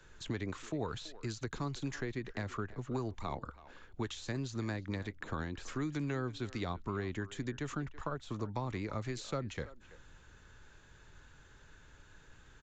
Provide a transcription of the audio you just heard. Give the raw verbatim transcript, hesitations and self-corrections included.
Transmitting force is the concentrated effort of willpower, which sends the magnetic current through the nerves of the operator to the different parts of the body of his subject.